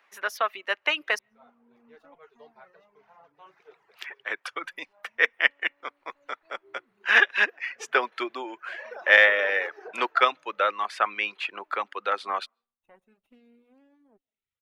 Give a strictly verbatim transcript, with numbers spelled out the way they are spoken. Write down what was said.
da sua vida. Tem pessoas... É tudo interno. Estão tudo é, no campo da nossa mente, no campo das nossas...